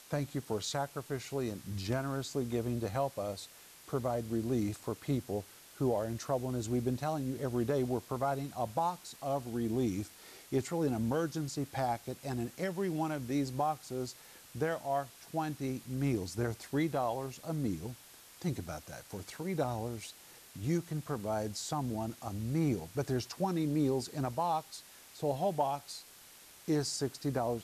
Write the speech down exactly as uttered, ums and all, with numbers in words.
Thank you for sacrificially and generously giving to help us provide relief for people who are in trouble. And as we've been telling you every day, we're providing a box of relief. It's really an emergency packet, and in every one of these boxes, there are twenty meals. They're three dollars a meal. Think about that. For three dollars, you can provide someone a meal. But there's twenty meals in a box, so a whole box is sixty dollars.